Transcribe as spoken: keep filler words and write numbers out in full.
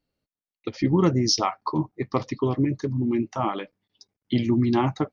La figura di Isacco è particolarmente monumentale, illuminata